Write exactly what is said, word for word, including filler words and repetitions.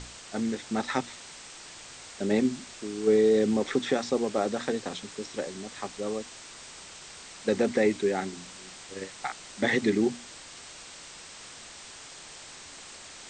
أمن في متحف. تمام، والمفروض في عصابة بقى دخلت عشان تسرق المتحف دوت. ده ده بدايته يعني. بهدلوه.